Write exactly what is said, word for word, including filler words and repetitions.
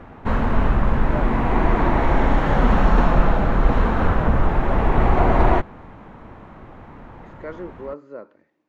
Скажи в глаза-то.